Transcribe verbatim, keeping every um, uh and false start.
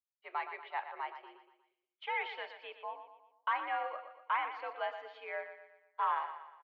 Do my group chat for my team. Cherish those people. I know I am so blessed this year. Uh,